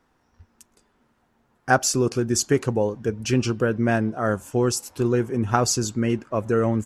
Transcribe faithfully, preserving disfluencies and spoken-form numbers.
Absolutely despicable that gingerbread men are forced to live in houses made of their own